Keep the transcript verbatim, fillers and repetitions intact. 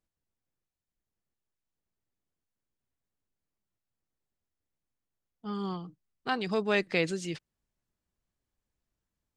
嗯，那你会不会给自己